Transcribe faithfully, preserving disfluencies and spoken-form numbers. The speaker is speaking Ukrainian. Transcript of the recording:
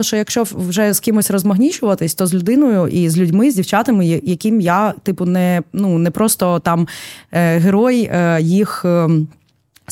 Що якщо вже з кимось розмагнічуватись, то з людиною і з людьми, з дівчатами, яким я, типу, не, ну, не просто там е, герой е, їх... Е,